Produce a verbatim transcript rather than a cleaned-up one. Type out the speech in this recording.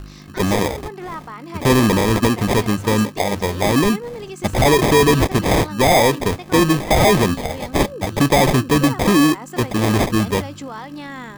Command. Hotel management consulting firm Oliver Wyman. A pilot shortage could cost Yars to thirty thousand. By two thousand thirty-two, if the industry gets